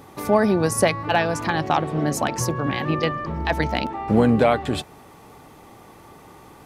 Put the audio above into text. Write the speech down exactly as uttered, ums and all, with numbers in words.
Before he was sick, I always kind of thought of him as like Superman. He did everything. When doctors